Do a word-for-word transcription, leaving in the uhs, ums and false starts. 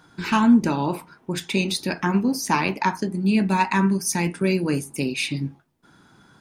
Hahndorf was changed to Ambleside after the nearby Ambleside railway station.